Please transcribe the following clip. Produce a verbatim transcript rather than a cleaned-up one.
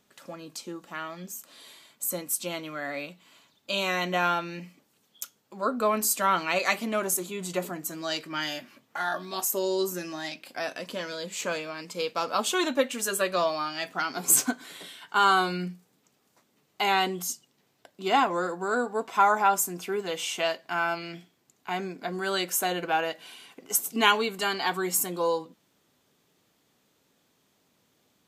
twenty-two pounds since January. And um, we're going strong. I, I can notice a huge difference in, like, my our muscles and, like, I, I can't really show you on tape. I'll, I'll show you the pictures as I go along, I promise. um, and, yeah, we're, we're, we're powerhousing through this shit. Um, I'm, I'm really excited about it. Now we've done every single